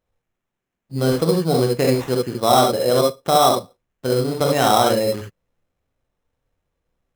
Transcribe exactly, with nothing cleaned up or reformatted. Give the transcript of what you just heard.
Mas todo esse momento que a gente é utilizada, ela tá, pelo menos na minha área, né,